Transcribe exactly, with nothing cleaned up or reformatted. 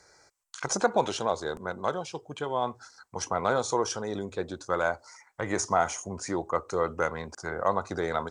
Hát szerintem pontosan azért, mert nagyon sok kutya van, most már nagyon szorosan élünk együtt vele, egész más funkciókat tölt be, mint annak idején,